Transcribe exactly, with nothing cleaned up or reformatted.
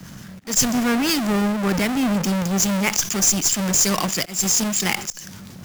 The temporary loan will then be redeemed using net proceeds from the sale of the existing flat.